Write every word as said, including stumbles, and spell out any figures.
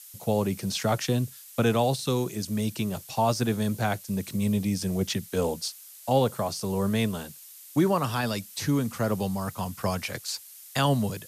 quality construction, but it also is making a positive impact in the communities in which it builds, all across the Lower Mainland. We want to highlight two incredible Marcom projects. Elmwood,